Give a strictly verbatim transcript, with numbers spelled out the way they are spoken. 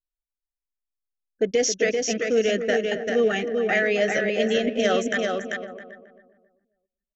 The district included the affluent areas of Indian Hills,